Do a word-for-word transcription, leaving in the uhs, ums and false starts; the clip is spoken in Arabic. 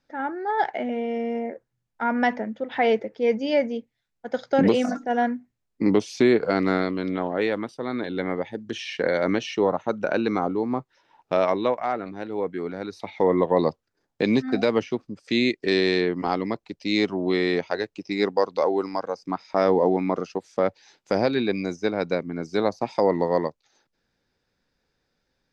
عامة. آه، عامة طول حياتك يا دي يا دي، هتختار ايه بص مثلا؟ بصي انا من النوعيه مثلا اللي ما بحبش امشي ورا حد قال لي معلومه. آه، الله اعلم هل هو بيقولها لي صح ولا غلط. النت مم. ده بشوف فيه آه، معلومات كتير وحاجات كتير برضه اول مره اسمعها واول مره اشوفها. فهل اللي منزلها ده منزلها صح ولا غلط؟